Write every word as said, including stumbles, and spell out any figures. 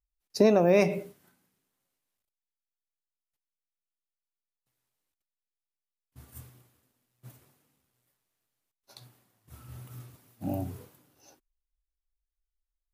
Sino eh? Hmm.